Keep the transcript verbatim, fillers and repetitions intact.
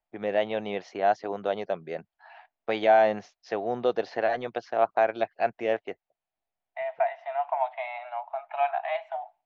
Primer año de universidad, segundo año también. Pues ya en segundo, tercer año empecé a bajar la cantidad de fiestas. Epa, y si uno como que no controla eso,